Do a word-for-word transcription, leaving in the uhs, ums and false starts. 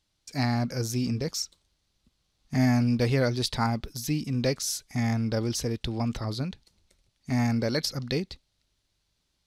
add a z index, and here I'll just type z index and I will set it to one thousand, and let's update.